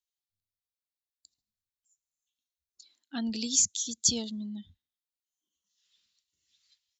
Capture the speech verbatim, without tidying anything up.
английские термины